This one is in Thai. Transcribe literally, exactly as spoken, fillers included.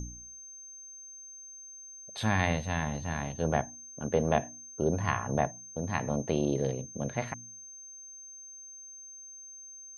ใช่ใช่ใช่คือแบบมันเป็นแบบพื้นฐานแบบพื้นฐานดนตรีเลยเหมือนคล้าย